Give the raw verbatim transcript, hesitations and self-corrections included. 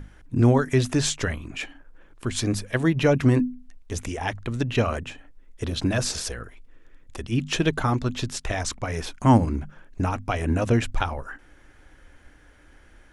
Nor is this strange, for since every judgment is the act of the judge, it is necessary that each should accomplish its task by his own, not by another's power.